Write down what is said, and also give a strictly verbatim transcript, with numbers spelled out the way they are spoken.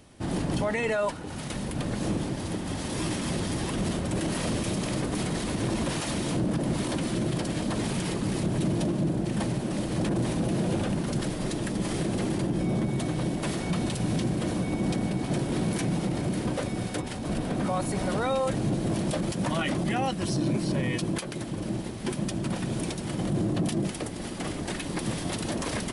Tornado. Crossing the road. My God, this is insane.